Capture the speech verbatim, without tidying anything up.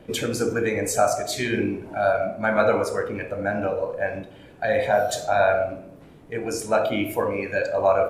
In terms of living in Saskatoon, um, my mother was working at the Mendel, and I had, um, it was lucky for me that a lot of